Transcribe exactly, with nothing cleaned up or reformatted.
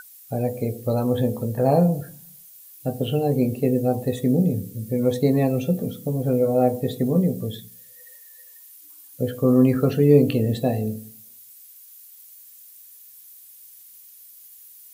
para que podamos encontrar la persona a quien quiere dar testimonio. Pero nos tiene a nosotros. ¿Cómo se le va a dar testimonio? Pues, pues con un hijo suyo en quien está Él.